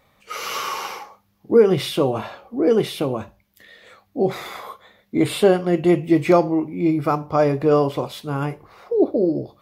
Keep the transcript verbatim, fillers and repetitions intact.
Really sore, really sore. Oof, you certainly did your job, you vampire girls, last night. Ooh.